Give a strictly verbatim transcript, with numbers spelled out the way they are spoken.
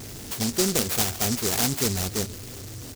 从根本上缓解安全矛盾。